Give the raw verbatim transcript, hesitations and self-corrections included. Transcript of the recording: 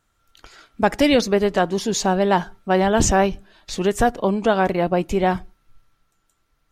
Bakterioz beteta duzu sabela, baina lasai, zuretzat onuragarriak baitira.